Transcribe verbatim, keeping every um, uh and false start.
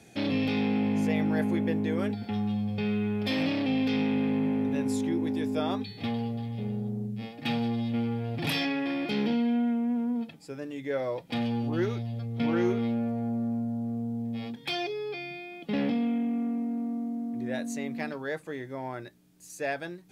Same riff we've been doing. And then scoot with your thumb. So then you go root, root. And do that same kind of riff where you're going seven,